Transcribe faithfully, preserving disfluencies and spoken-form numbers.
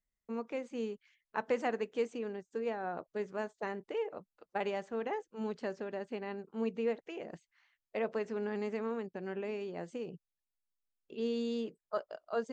Como que sí, a pesar de que sí uno estudiaba pues bastante, o varias horas, muchas horas eran muy divertidas, pero pues uno en ese momento no lo veía así. Y, o, o